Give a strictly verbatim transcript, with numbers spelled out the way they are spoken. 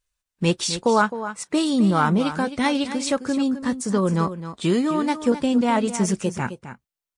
メキシコはスペインのアメリカ大陸植民活動の重要な拠点であり続けた。